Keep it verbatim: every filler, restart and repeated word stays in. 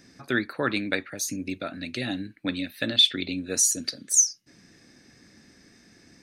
Stop the recording by pressing the button again when you have finished reading this sentence.